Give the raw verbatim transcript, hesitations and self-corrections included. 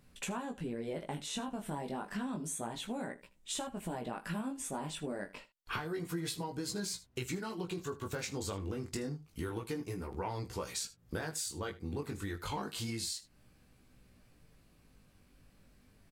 Trial period at shopify.com slash work. Shopify.com slash work. Hiring for your small business? If you're not looking for professionals on LinkedIn, you're looking in the wrong place. That's like looking for your car keys